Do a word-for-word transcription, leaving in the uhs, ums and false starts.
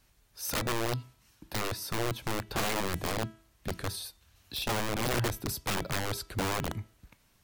Suddenly, there is so much more time with them because she no longer has to spend hours commuting.